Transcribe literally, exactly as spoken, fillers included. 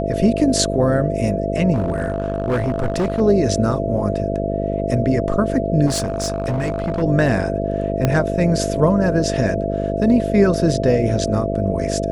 If he can squirm in anywhere where he particularly is not wanted, and be a perfect nuisance and make people mad and have things thrown at his head, then he feels his day has not been wasted.